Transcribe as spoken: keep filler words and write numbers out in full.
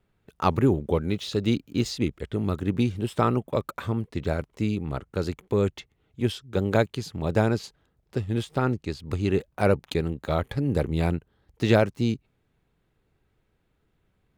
اَبرٮ۪و گۄڈٕنِچ صٔدی عیسوی پٮ۪ٹھٕ مغربی ہندوستانُک اکھ اہم تجارتی مرکزٕک پٲٹھۍ، یُس گنگا کِس مٲدانَس تہٕ ہندوستان کِس بحیرہ عرب کٮ۪ن گھاٹھن درمیان تجارتی